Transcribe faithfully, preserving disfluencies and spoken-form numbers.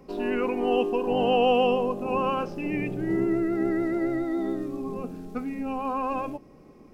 Sur mon front, ta